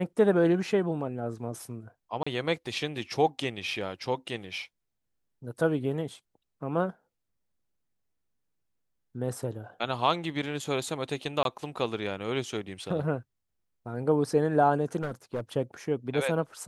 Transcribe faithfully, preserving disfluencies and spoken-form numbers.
Yemekte de böyle bir şey bulman lazım aslında. Ama yemek de şimdi çok geniş ya. Çok geniş. Ya tabii geniş. Ama mesela. Yani hangi birini söylesem ötekinde aklım kalır yani. Öyle söyleyeyim sana. Kanka bu senin lanetin artık. Yapacak bir şey yok. Bir de Evet. sana fırsat